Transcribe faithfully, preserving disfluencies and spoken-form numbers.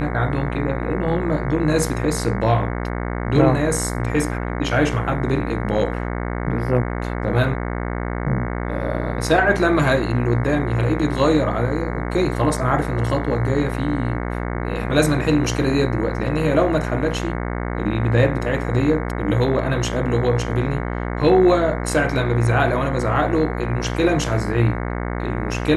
حاجة عندهم كده، لان هم دول ناس بتحس ببعض، دول اه ناس بتحس محدش عايش مع حد بالاجبار. بالظبط. تمام. مم. آه، ساعة لما هي- اللي قدامي هلاقيه بيتغير عليا، اوكي خلاص انا عارف ان الخطوة الجاية في، احنا لازم نحل المشكلة ديت دلوقتي، لان هي لو ما اتحلتش البدايات بتاعتها ديت اللي هو انا مش قابله وهو مش قابلني، هو ساعة لما بيزعق لي او انا بزعق له، المشكلة مش هزعيق، المشكلة